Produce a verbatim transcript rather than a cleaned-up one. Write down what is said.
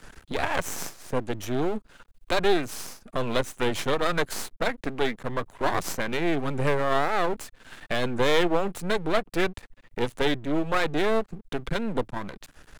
"Yes," said the Jew. "That is, unless they should unexpectedly come across any when they are out, and they won't neglect it. If they do, my dear, depend upon it,